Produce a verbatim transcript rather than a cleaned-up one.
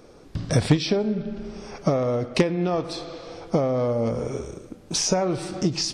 efficient, uh, cannot uh, self-explain